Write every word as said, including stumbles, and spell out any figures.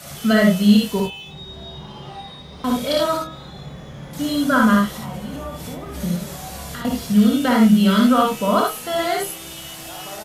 و گفت قلعه را فیل و مهتری را بردیم، اکنون بندیان را باز فرست